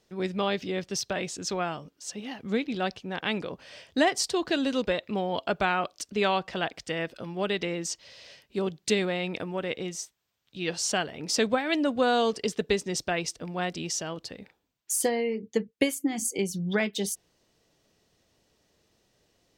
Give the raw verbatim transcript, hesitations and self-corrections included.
with my view of the space as well. So yeah, really liking that angle. Let's talk a little bit more about the R Collective and what it is you're doing and what it is you're selling. So where in the world is the business based and where do you sell to? So the business is registered